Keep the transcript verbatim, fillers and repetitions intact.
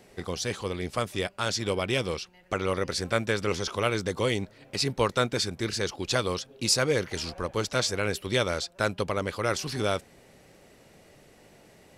El Consejo de la Infancia han sido variados. Para los representantes de los escolares de Coín es importante sentirse escuchados y saber que sus propuestas serán estudiadas, tanto para mejorar su ciudad